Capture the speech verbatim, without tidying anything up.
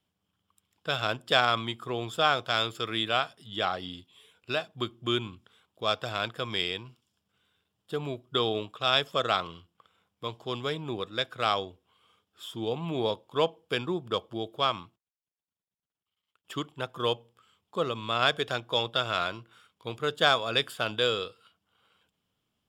ทหารจามมีโครงสร้างทางสรีระใหญ่และบึกบึนกว่าทหารเขมรจมูกโด่งคล้ายฝรั่งบางคนไว้หนวดและเคราสวมหมวกรบเป็นรูปดอกบัวคว่ำชุดนักรบก็ละไม้ไปทางกองทหารของพระเจ้าอเล็กซานเดอร์